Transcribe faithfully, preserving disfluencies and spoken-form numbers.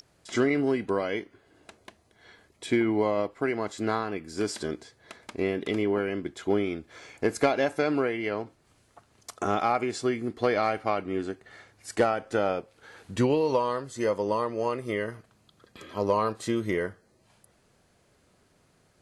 extremely bright to uh, pretty much non-existent and anywhere in between. It's got F M radio. Uh, obviously you can play iPod music. It's got uh, dual alarms. You have alarm one here, alarm two here.